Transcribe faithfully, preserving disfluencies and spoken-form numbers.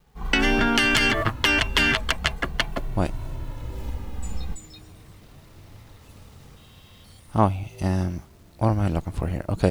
Ouais. Oh, um, what am I looking for here? Okay,